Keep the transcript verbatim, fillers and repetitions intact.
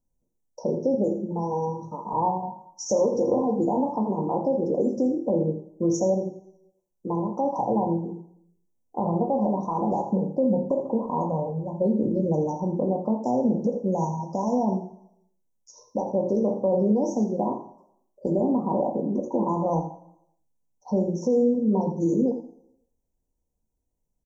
thì cái việc mà họ sửa chữa hay gì đó nó không nằm ở cái việc là ý kiến từ người xem, mà nó có thể là ờ, nó có thể là họ đã đạt được cái mục đích của họ rồi. Là ví dụ như là là hôm bữa là có cái mục đích là cái um, đạt được kỷ lục về Guinness hay gì đó, thì nếu mà họ đạt được mục đích của họ rồi thì khi mà diễn